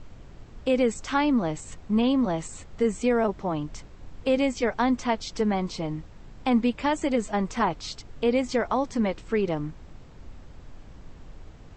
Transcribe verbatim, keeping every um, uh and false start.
It is timeless, nameless, the zero point. It is your untouched dimension. And because it is untouched, it is your ultimate freedom.